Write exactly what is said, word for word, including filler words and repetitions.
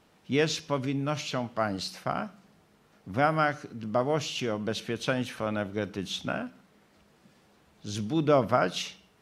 jest powinnością państwa w ramach dbałości o bezpieczeństwo energetyczne zbudować